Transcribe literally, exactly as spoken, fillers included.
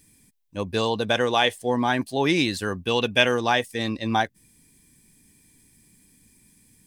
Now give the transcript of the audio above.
you know, build a better life for my employees or build a better life in, in my